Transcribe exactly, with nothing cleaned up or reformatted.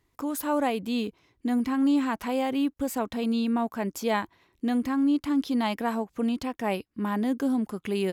खौ सावराय दि नोंथांनि हाथाइआरि फोसावथायनि मावखान्थिया नोंथांनि थांखिनाय ग्राहकफोरनि थाखाय मानो गोहोम खोख्लैयो।